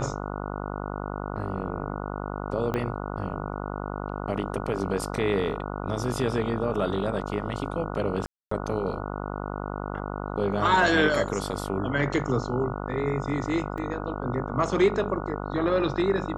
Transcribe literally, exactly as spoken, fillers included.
Eh, todo bien. Eh, ahorita pues ves que, no sé si has seguido la liga de aquí en México, pero ves que rato juegan Ah, América Cruz Azul. América Cruz Azul. Sí, sí, sí, sí, ando al pendiente. Más ahorita porque yo le veo a los Tigres y